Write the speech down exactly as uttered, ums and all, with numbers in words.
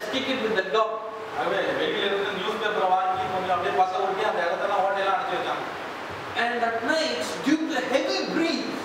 Kick it with the dog. And at night, due to heavy breeze,